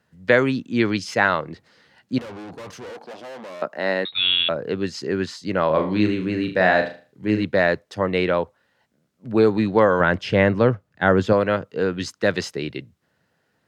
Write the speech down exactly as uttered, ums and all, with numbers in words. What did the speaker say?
very eerie sound. You know, we were going through Oklahoma, and uh, it was it was you know a really really bad really bad tornado. Where we were around Chandler, Arizona, it was devastated.